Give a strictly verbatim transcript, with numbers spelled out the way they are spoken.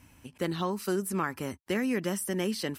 than Whole Foods Market. They're your destination